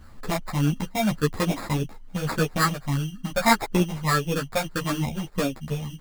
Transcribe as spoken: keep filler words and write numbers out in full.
Captain, the senator couldn't fight. He was so proud of him, and perhaps Baby's love would have done for him what he failed to do.